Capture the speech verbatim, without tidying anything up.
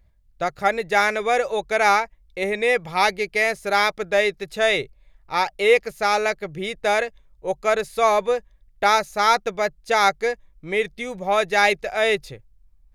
तखन जानवर ओकरा एहने भाग्यकेँ श्राप दैत छै आ एक सालक भीतर ओकर सब टा सात बच्चाक मृत्यु भऽ जाइत अछि।